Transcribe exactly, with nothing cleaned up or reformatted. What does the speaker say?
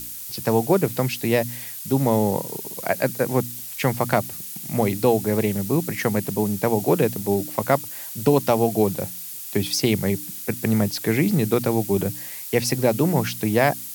того года в том, что я думал... Это, вот в чем факап мой долгое время был, причем это был не того года, это был факап до того года. То есть всей моей предпринимательской жизни до того года. Я всегда думал, что я